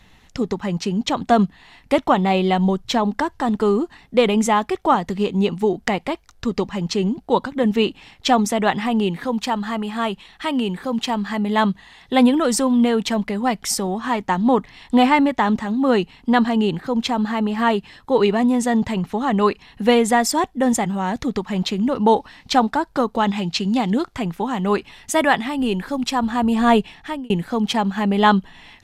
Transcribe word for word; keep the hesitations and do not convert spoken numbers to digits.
thủ tục hành chính trọng tâm. Kết quả này là một trong các căn cứ để đánh giá kết quả thực hiện nhiệm vụ cải cách thủ tục hành chính của các đơn vị trong giai đoạn hai nghìn không trăm hai mươi hai đến hai nghìn không trăm hai mươi lăm, là những nội dung nêu trong kế hoạch số hai tám mốt ngày hai mươi tám tháng mười năm hai nghìn không trăm hai mươi hai của Ủy ban Nhân dân thành phố Hà Nội về rà soát đơn giản hóa thủ tục hành chính nội bộ trong các cơ quan hành chính nhà nước thành phố Hà Nội giai đoạn hai nghìn không trăm hai mươi hai đến hai nghìn không trăm hai mươi lăm.